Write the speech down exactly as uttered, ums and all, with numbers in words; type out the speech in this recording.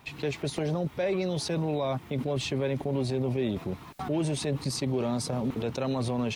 que as pessoas não peguem no celular enquanto estiverem conduzindo o veículo. Use o cinto de segurança. O Detran Amazonas